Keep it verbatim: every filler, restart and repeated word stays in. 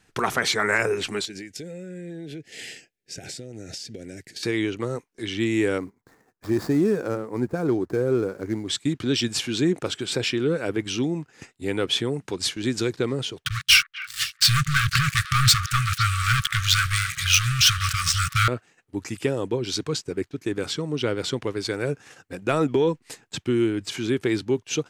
professionnel. Je me suis dit, tiens, je... ça sonne en Cibonac. Sérieusement, j'ai, euh, j'ai essayé, euh, on était à l'hôtel à Rimouski, puis là, j'ai diffusé, parce que sachez-le, avec Zoom, il y a une option pour diffuser directement sur Twitch. Si vous pouvez entrer quelque part sur le temps de votre que vous avez Zoom sur votre ordinateur, vous cliquez en bas, je ne sais pas si c'est avec toutes les versions, moi j'ai la version professionnelle, mais dans le bas, tu peux diffuser Facebook, tout ça.